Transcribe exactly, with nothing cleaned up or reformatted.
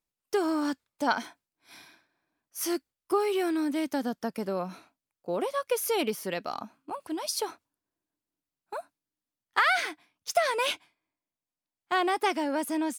とあった。すっごい量のデータだったけど、これだけ整理すれば文句ないっしょ。ん？ああ、来たわね。あなたが噂の